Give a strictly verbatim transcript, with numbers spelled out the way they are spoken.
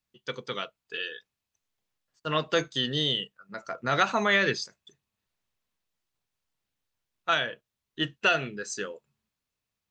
行ったことがあって、その時に、なんか長浜屋でしたっけ？はい、行ったんですよ。